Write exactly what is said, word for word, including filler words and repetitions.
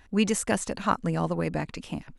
We discussed it hotly all the way back to camp.